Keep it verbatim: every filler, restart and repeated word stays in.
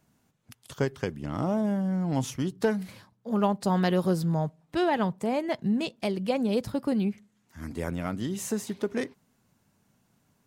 Très très bien. Ensuite ? On l'entend malheureusement peu à l'antenne, mais elle gagne à être connue. Un dernier indice, s'il te plaît ?